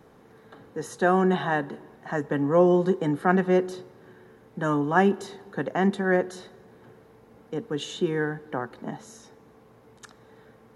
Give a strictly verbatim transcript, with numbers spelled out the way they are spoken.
The stone had, had been rolled in front of it. No light could enter it. It was sheer darkness.